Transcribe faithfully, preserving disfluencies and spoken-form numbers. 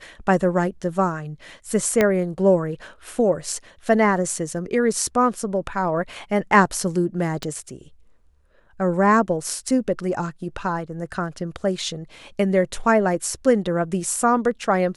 by the right divine, Caesarean glory, force, fanaticism, irresponsible power, and absolute majesty. A rabble stupidly occupied in the contemplation, in their twilight splendor, of these somber triumphs